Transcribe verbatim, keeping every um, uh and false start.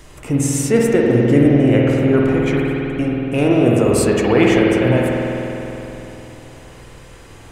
consistently given me a clear picture in any of those situations, and I've